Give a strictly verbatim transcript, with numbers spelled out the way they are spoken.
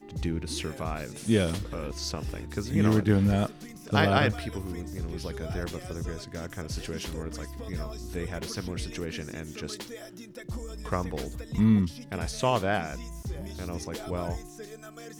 to do to survive yeah. uh, something. Because you, you know, were doing that. I, I had people who, you know, was like a there but for the grace of God kind of situation where it's like, you know, they had a similar situation and just crumbled. Mm. And I saw that and I was like, well,